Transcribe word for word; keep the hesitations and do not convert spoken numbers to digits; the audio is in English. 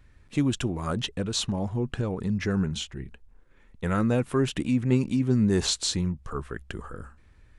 He was to lodge at a small hotel in Jermyn Street, and on that first evening even this seemed perfect to her.